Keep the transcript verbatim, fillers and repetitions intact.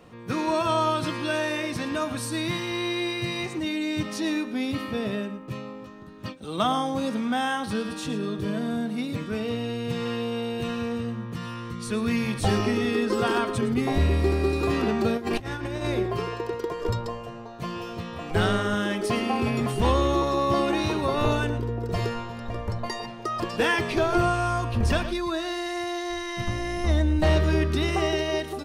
The wars are blazing overseas needed to be fed, along with the mouths of the children he bred. So he took his life to Muhlenberg County, nineteen forty-one. That cold Kentucky wind never did